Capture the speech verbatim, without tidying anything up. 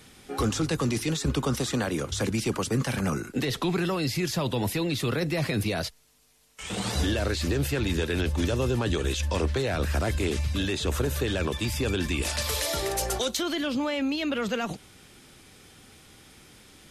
Consulta condiciones en tu concesionario. Servicio postventa Renault. Descúbrelo en Sirsa Automoción y su red de agencias. La residencia líder en el cuidado de mayores, Orpea Aljaraque, les ofrece la noticia del día. Ocho de los nueve miembros de la